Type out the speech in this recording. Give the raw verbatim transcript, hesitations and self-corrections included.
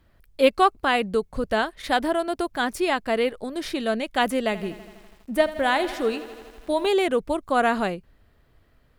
একক পায়ের দক্ষতা সাধারণত কাঁচি আকারের অনুশীলনে কাজে লাগে, যা প্রায়শই পোমেলের ওপর করা হয়।